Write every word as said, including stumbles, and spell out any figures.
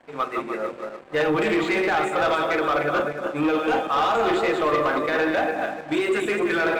വന്നിരിക്കുന്നത്. ഞാൻ ഒരു വിഷയത്തെ ആസ്പദമാക്കിയാണ് പറഞ്ഞത്. നിങ്ങൾക്ക് ആറ് വിഷയത്തോളം പഠിക്കാനുണ്ട്. ബി എച്ച് എസ് സി കുട്ടികളാണ്